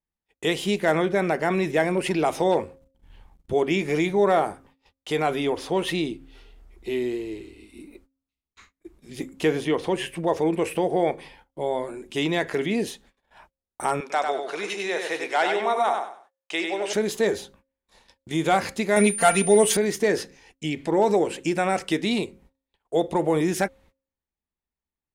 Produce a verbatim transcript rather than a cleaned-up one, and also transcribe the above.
έχει ικανότητα να κάνει διάγνωση λαθών πολύ γρήγορα και να διορθώσει ε, και τις διορθώσεις του που αφορούν το στόχο ο, και είναι ακριβής, ανταποκρίθηκε θετικά η ομάδα και οι ποδοσφαιριστές. Διδάχτηκαν κάτι οι ποδοσφαιριστές. Η πρόοδος ήταν αρκετή. Ο προπονητής